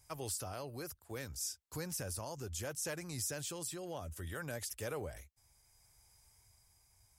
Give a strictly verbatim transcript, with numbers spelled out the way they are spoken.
travel style with Quince. Quince has all the jet-setting essentials you'll want for your next getaway.